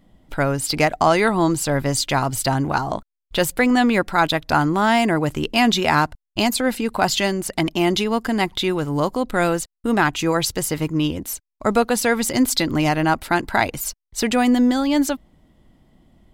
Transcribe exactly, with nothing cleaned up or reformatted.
Pros to get all your home service jobs done well. Just bring them your project online or with the Angie app, answer a few questions, and Angie will connect you with local pros who match your specific needs. Or book a service instantly at an upfront price. So join the millions of